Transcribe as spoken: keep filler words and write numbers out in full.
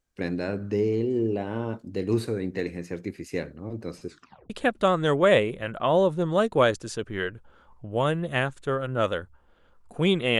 Aprenda de la, del uso de inteligencia artificial, ¿no? Entonces, They kept on their way, and all of them likewise disappeared, one after another. Queen Anne